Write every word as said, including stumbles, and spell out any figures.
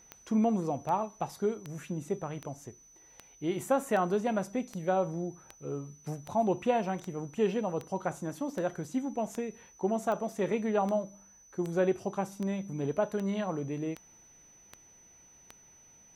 Tout le monde vous en parle parce que vous finissez par y penser. Et ça, c'est un deuxième aspect qui va vous, euh, vous prendre au piège, hein, qui va vous piéger dans votre procrastination. C'est-à-dire que si vous pensez, commencez à penser régulièrement que vous allez procrastiner, que vous n'allez pas tenir le délai,